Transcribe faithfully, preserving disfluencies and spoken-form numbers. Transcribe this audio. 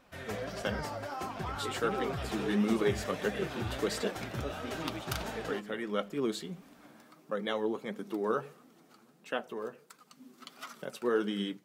It's chirping to remove a sphincter, to twist it. Righty tighty, lefty loosey. Right now we're looking at the door, trap door. That's where the